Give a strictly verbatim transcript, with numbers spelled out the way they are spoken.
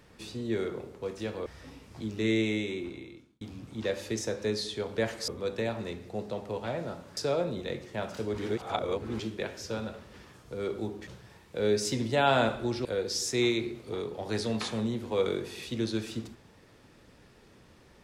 Fille, on pourrait dire, il, est, il, il a fait sa thèse sur Bergson moderne et contemporaine. Il a écrit un très beau livre à Brigitte Bergson euh, au euh, Sylvia, aujourd'hui, euh, c'est euh, en raison de son livre euh, Philosophie